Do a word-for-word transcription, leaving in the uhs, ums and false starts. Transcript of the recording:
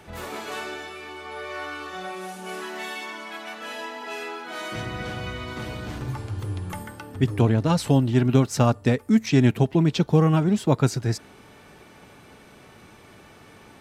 Victoria'da son yirmi dört saatte üç yeni toplum içi koronavirüs vakası tespit